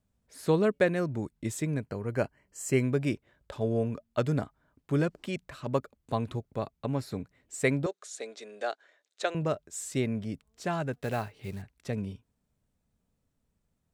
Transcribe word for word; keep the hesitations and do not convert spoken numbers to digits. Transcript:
ꯁꯣꯂꯔ ꯄꯦꯅꯦꯜꯕꯨ ꯏꯁꯤꯡꯅ ꯇꯧꯔꯒ ꯁꯦꯡꯕꯒꯤ ꯊꯧꯑꯣꯡ ꯑꯗꯨꯅ ꯄꯨꯜꯂꯞꯀꯤ ꯊꯕꯛ ꯄꯥꯡꯊꯣꯛꯄ ꯑꯃꯁꯨꯡ ꯁꯦꯡꯗꯣꯛ ꯁꯦꯡꯖꯤꯟꯗ ꯆꯪꯕ ꯁꯦꯟꯒꯤ ꯆꯥꯗ ꯇꯔꯥ ꯍꯦꯟꯅ ꯆꯪꯉꯤ꯫